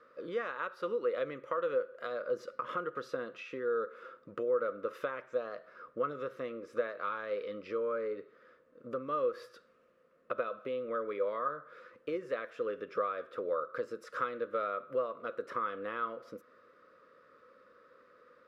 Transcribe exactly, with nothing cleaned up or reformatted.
Yeah, absolutely. I mean, part of it uh, is one hundred percent sheer boredom. The fact that one of the things that I enjoyed the most about being where we are is actually the drive to work, because it's kind of a, well, at the time now, since